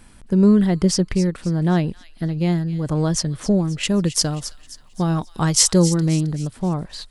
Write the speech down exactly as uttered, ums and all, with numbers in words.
The moon had disappeared from the night, and again, with a lessened form, showed itself, while I still remained in the forest.